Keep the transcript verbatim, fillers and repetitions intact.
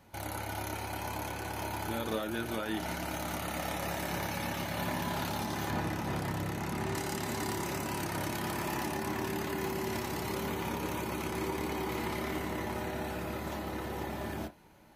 राजेश भाई